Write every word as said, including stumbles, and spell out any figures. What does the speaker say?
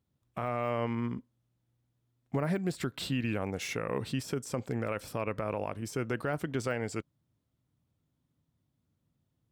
Um, when I had Mister Keaty on the show, he said something that I've thought about a lot. He said the graphic design is a